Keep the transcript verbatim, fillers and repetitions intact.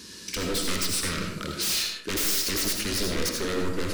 daraus mal zu fahren. Also das, das ist mir so was,